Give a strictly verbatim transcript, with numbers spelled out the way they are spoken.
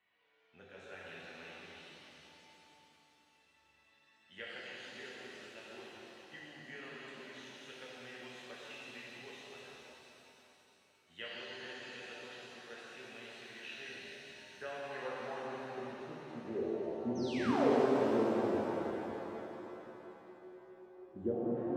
наказание за мои грехи. Я хочу следовать за тобой и уверовать в Иисуса как моего Спасителя и Господа. Я благодарю тебя за то, что ты простил мои согрешения, дал мне возможность прийти к тебе. Я прошу